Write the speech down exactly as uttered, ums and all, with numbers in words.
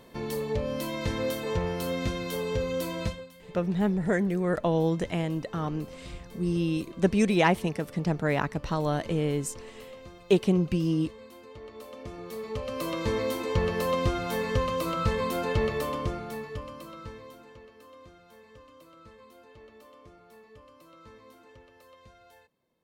Of member, new or old, and um, we the beauty, I think, of contemporary a cappella is it can be